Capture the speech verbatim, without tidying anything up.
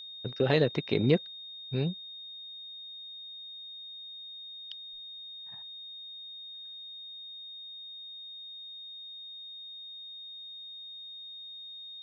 tôi thấy là tiết kiệm nhất. Ừ.